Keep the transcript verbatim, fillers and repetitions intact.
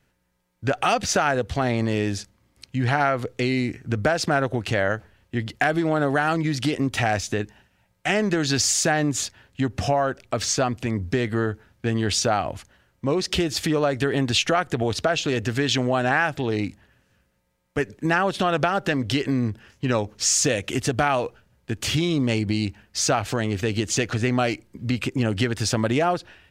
The upside of playing is you have a the best medical care. You're, everyone around you is getting tested, and there's a sense you're part of something bigger than yourself. Most kids feel like they're indestructible, especially a Division One athlete. But now it's not about them getting, you know, sick. It's about the team maybe suffering if they get sick because they might be, you know, give it to somebody else.